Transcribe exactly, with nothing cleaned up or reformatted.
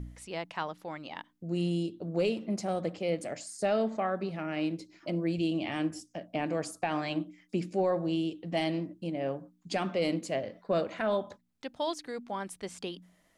California. We wait until the kids are so far behind in reading and and or spelling before we then, you know, jump in to, quote, help. DePole's group wants the state